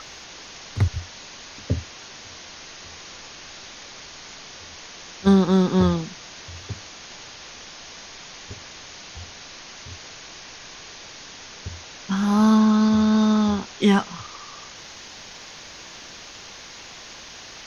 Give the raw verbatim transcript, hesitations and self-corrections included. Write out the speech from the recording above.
うんうんうん。ああ、いや